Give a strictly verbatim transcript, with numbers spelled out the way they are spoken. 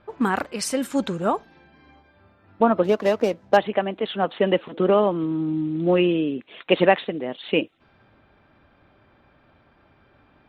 Mar, ¿es el futuro? Bueno, pues yo creo que básicamente es una opción de futuro muy que se va a extender, sí.